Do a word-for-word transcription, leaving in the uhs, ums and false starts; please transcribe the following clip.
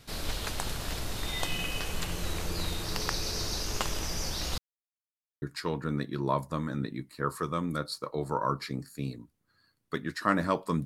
Your children, that you love them and that you care for them. That's the overarching theme. But you're trying to help them